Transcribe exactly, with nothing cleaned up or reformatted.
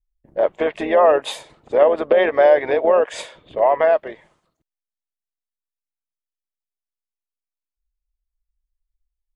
at fifty yards. So that was a Betamax, and it works, so I'm happy.